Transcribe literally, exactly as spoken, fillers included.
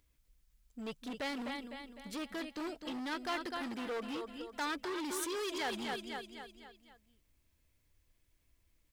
निक्की भैनू, जेकर तू इन्ना घट्ट खंदी रौह्गी तां तू लिस्सी होई जाह्गी।